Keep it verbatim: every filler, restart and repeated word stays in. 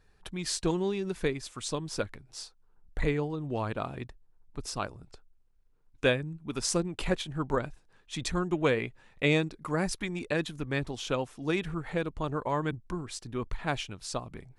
looked me stonily in the face for some seconds, pale and wide-eyed, but silent. Then, with a sudden catch in her breath, she turned away, and, grasping the edge of the mantel shelf, laid her head upon her arm and burst into a passion of sobbing.